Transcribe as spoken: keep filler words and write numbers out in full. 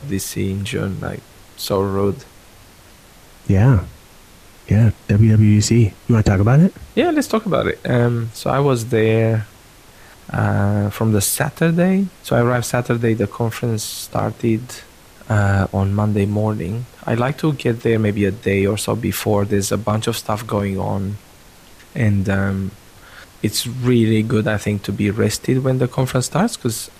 D C in June, like Soul Road. Yeah. Yeah, W W D C. You want to talk about it? Yeah, let's talk about it. Um, so I was there uh, from the Saturday. So I arrived Saturday. The conference started uh, on Monday morning. I like to get there maybe a day or so before. There's a bunch of stuff going on. And um, it's really good, I think, to be rested when the conference starts, because